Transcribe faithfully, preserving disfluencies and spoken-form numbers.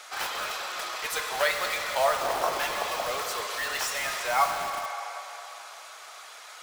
It's a great looking car. The front end on the road, so it really stands out.